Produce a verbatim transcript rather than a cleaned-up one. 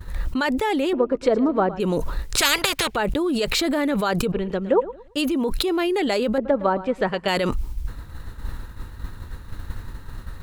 మద్దాలే ఒక చర్మవాద్యము. చాండేతో పాటు యక్షగాన వాద్య బృందంలో ఇది ముఖ్యమైన లయబద్ధ వాద్య సహకారం.